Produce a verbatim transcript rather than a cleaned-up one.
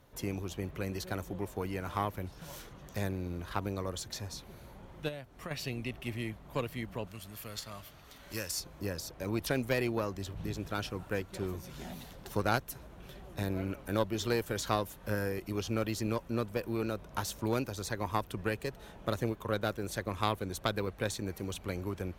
team who's been playing this kind of football for a year and a half and and having a lot of success. Their pressing did give you quite a few problems in the first half. Yes, yes. And we trained very well this this international break to for that. And and obviously first half uh, it was not easy. Not not we were not as fluent as the second half to break it. But I think we corrected that in the second half. And despite they were pressing, the team was playing good. And